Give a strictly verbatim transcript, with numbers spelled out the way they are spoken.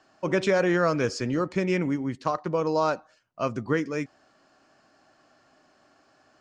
I'll get you out of here on this. In your opinion, we, we've talked about a lot of the Great Lakes